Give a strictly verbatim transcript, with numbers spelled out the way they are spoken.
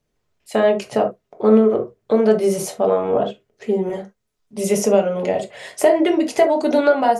Sen kitap. Onun, onun da dizisi falan var. Filmi. Dizisi var onun gerçi. Sen dün bir kitap okuduğundan bahsettin.